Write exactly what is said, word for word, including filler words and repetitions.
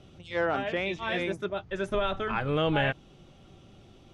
here. I'm changing. Is this the, is this the bathroom? I don't know, man.